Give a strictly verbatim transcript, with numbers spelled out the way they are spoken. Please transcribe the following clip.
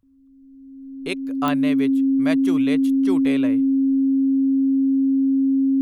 ਇੱਕ ਆਨੇ ਵਿੱਚ ਮੈਂ ਝੂਲੇ 'ਚ ਝੂਟੇ ਲਏ.